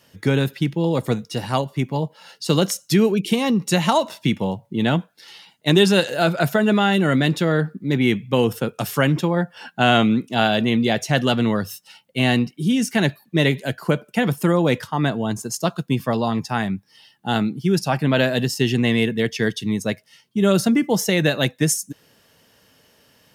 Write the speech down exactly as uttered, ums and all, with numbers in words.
good of people or for to help people. So let's do what we can to help people, you know? And there's a, a, a friend of mine or a mentor, maybe both, a, a friend-tor, um, uh, named, yeah, Ted Leavenworth. And he's kind of made a, a quip, kind of a throwaway comment once that stuck with me for a long time. Um, he was talking about a, a decision they made at their church. And he's like, you know, some people say that like this